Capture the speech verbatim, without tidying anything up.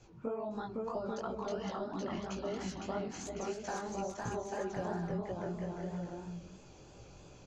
Roman called out to him on Achilles' life, the stand of the gun.